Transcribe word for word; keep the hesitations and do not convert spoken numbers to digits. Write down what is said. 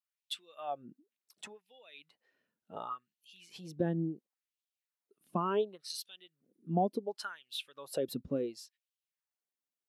to um to avoid. Um, he's he's been fined and suspended multiple times for those types of plays.